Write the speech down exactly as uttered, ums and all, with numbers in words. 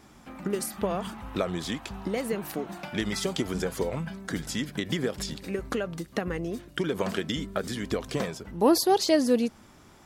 Le sport, la musique, les infos. L'émission qui vous informe, cultive et divertit. Le club de Tamani. Tous les vendredis à dix-huit heures quinze. Bonsoir chers auditeurs.